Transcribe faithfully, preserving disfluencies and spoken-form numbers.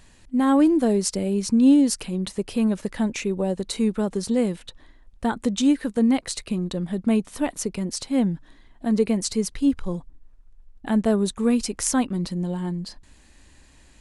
Now in those days news came to the king of the country where the two brothers lived, that the duke of the next kingdom had made threats against him and against his people, and there was great excitement in the land.